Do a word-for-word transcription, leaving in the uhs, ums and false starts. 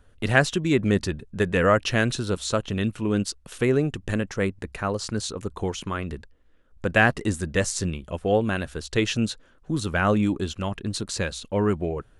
It has to be admitted that there are chances of such an influence failing to penetrate the callousness of the coarse-minded, but that is the destiny of all manifestations whose value is not in success or reward,